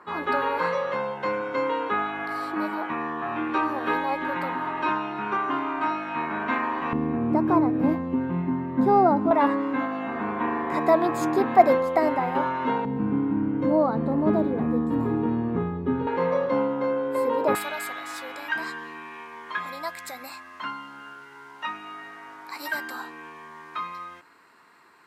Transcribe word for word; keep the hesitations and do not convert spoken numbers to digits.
本当は君がもういないことも。だからね、今日はほら片道切符で来たんだよ。もう後戻りはできない。次でそろそろ終電だ。降りなくちゃね。ありがとう。